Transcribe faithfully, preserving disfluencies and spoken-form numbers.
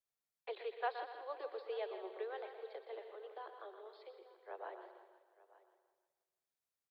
El rizal sostuvo que poseía como prueba la escucha telefónica a Mohsen Rabbani.